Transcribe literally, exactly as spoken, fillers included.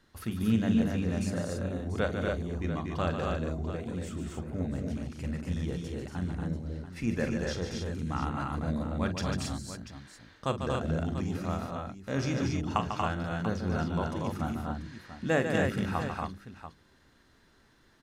الصحفيين الذين سألوا رأيه بما قاله رئيس الحكومة الكندية عنه في دردشته مع ماكرون وجونسون. قبل أن نضيف أجده حقا رجلا لطيفا، لكن في الحق